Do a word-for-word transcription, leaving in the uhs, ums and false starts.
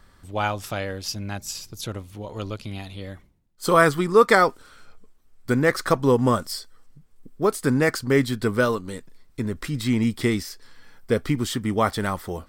wildfires, and that's that's sort of what we're looking at here. So as we look out the next couple of months, what's the next major development in the P G and E case that people should be watching out for?